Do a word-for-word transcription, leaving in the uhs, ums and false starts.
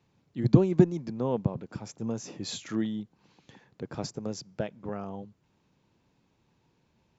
You don't even need to know about the customer's history, the customer's background.